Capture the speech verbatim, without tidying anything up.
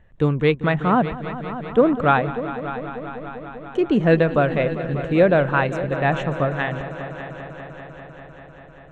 Don't break my heart. Don't cry. Kitty held up her head and cleared her eyes with a dash of her hand.